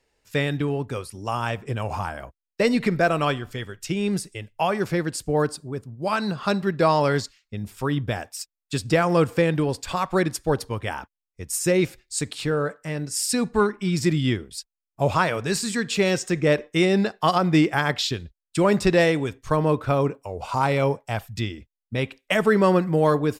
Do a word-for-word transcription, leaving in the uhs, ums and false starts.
FanDuel goes live in Ohio. Then you can bet on all your favorite teams in all your favorite sports with one hundred dollars in free bets. Just download FanDuel's top-rated sportsbook app. It's safe, secure, and super easy to use. Ohio, this is your chance to get in on the action. Join today with promo code Ohio F D. Make every moment more with